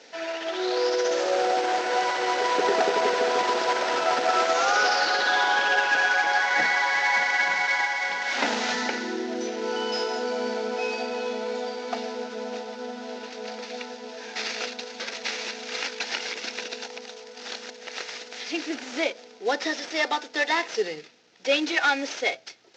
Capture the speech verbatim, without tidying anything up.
I think this is it. What does it say about the third accident? Danger on the set.